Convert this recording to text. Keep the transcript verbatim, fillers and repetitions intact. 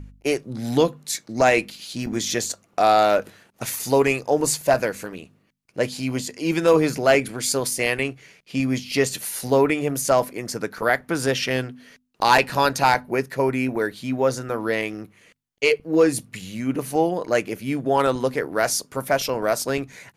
it looked like he was just uh, a floating, almost feather for me. Like he was, even though his legs were still standing, he was just floating himself into the correct position, eye contact with Cody where he was in the ring. It was beautiful. Like if you want to look at rest, professional wrestling